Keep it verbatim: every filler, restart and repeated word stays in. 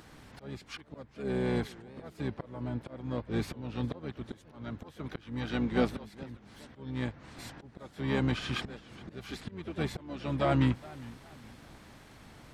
To jest przykład e, współpracy parlamentarno-samorządowej tutaj z panem posłem Kazimierzem Gwiazdowskim. Wspólnie współpracujemy ściśle ze wszystkimi tutaj samorządami.